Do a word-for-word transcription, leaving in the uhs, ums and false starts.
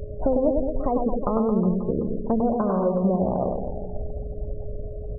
Her lips tightened ominously, and her eyes narrowed.